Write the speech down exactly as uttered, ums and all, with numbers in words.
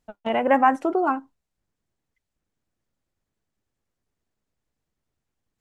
Era gravado tudo lá.